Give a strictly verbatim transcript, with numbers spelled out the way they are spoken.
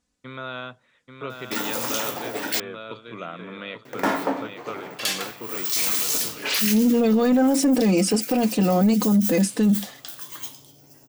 Med profileriendo, postulándome, actualizando el currículum. Y luego ir a las entrevistas para que luego ni contesten.